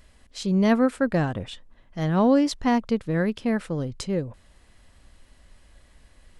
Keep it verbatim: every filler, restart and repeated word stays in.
She never forgot it, and always packed it very carefully, too.